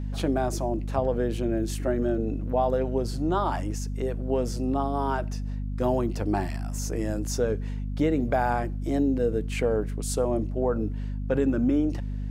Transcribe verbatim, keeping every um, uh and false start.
Watching Mass on television and streaming, while it was nice, it was not going to Mass. And so getting back into the church was so important. But in the meantime,